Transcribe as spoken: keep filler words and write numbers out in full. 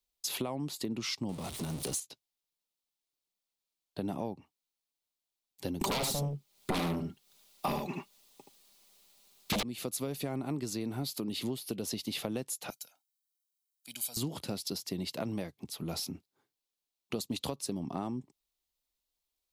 Pflaums, den du Schnurrbart nanntest. Deine Augen. Deine großen, blauen Augen. Wie du mich vor zwölf Jahren angesehen hast und ich wusste, dass ich dich verletzt hatte. Wie du versucht hast, es dir nicht anmerken zu lassen. Du hast mich trotzdem umarmt